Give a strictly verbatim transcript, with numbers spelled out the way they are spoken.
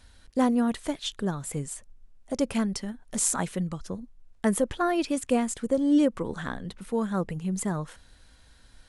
Lanyard fetched glasses, a decanter, a siphon bottle, and supplied his guest with a liberal hand before helping himself.